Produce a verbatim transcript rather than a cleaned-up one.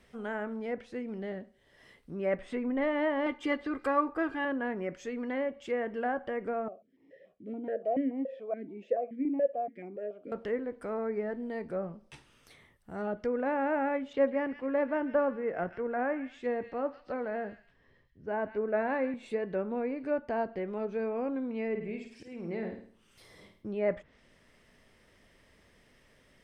Na mnie przyjmę, nie przyjmę cię, córka ukochana, nie przyjmę cię dlatego, bo nadeszła dzisiaj chwila taka, masz go tylko jednego. A tulaj się wianku lewandowy, a tulaj się po stole, zatulaj się do mojego taty, może on mnie dziś przyjmie. Nie